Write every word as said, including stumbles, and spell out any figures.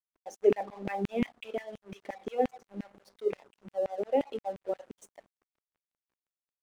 de la compañía eran indicativas de una postura innovadora y vanguardista.